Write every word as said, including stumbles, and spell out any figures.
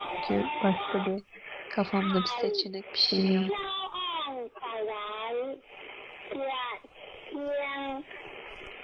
Çünkü başka bir kafamda bir seçenek bir şey yok.